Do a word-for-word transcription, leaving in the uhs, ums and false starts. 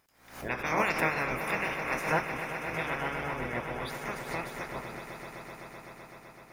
La parole est à Madame Frédérique Maslin, numéro cinq cent cinquante.